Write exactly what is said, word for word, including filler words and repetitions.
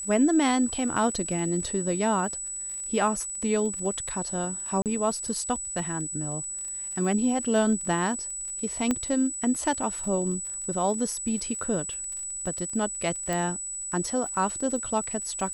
When the man came out again into the yard, he asked the old woodcutter how he was to stop the hand-mill, and when he had learned that, he thanked him and set off home with all the speed he could, but did not get there until after the clock had struck